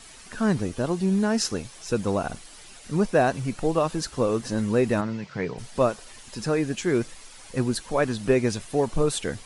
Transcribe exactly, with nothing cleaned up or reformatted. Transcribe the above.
"Kindly, that'll do nicely," said the lad. And with that he pulled off his clothes and lay down in the cradle, but, to tell you the truth, it was quite as big as a four-poster.